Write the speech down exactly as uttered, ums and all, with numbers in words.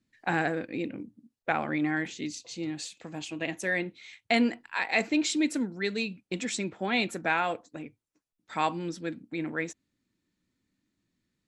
uh, you know, ballerina, or she's, she, you know, she's a professional dancer. And, and I, I think she made some really interesting points about like problems with, you know, race